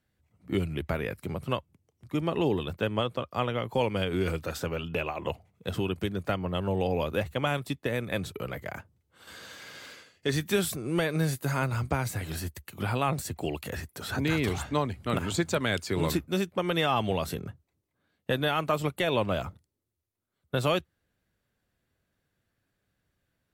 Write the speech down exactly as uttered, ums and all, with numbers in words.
yön yli pärjäätkin. Mä no, kyllä mä luulen, että en mä nyt ainakaan kolmeen yöhön tässä vielä delannut. Ja suurin piirtein tämmöinen on ollut olo, että ehkä mä nyt sitten en ensi yönäkään. Ja sitten jos me, niin sitten hänhän päästään kyllä sitten, kyllähän lanssi kulkee sitten, jos hän niin just, no niin, no niin, no sit sä meet silloin. No sit, no sit mä menin aamulla sinne. Ja ne antaa sulle kellonajan. Ne soit